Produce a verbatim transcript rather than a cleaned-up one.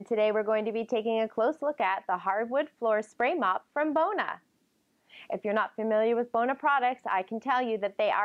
Today we're going to be taking a close look at the Hardwood Floor Spray Mop from Bona. If you're not familiar with Bona products, I can tell you that they are